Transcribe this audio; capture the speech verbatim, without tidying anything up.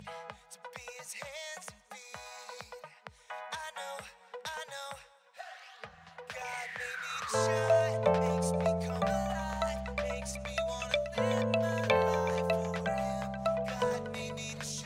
to be his hands and feet. I know, I know, God made me to shine, makes me come alive, makes me wanna live my life for him. God made me to shine.